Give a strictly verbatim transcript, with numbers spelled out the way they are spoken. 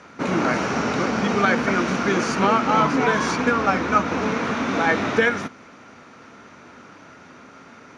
Like, people like think I'm just being smart off of that shit. I'm like, no. Like, that's